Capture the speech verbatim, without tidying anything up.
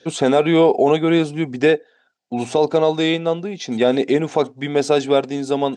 Bu senaryo ona göre yazılıyor. Bir de ulusal kanalda yayınlandığı için yani en ufak bir mesaj verdiğin zaman